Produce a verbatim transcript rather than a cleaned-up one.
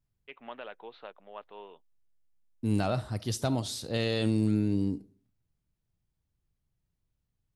Eh, ¿Cómo anda la cosa? ¿Cómo va todo? Nada, aquí estamos. Em,